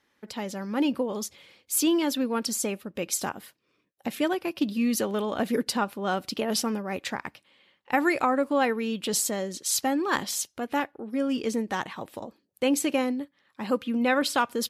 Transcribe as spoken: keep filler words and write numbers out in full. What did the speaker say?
prioritize our money goals, seeing as we want to save for big stuff. I feel like I could use a little of your tough love to get us on the right track. Every article I read just says, spend less, but that really isn't that helpful. Thanks again. I hope you never stop this